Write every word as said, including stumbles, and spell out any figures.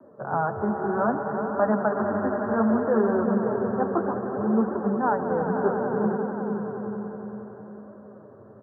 uh, sinsuran pada-pada kita segera mula mencari siapakah bunuh sebenarnya untuk